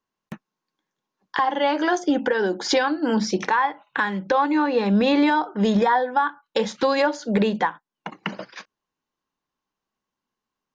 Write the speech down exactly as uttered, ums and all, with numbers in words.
Arreglos y producción musical: Antonio y Emilio Villalba, Estudios Grita.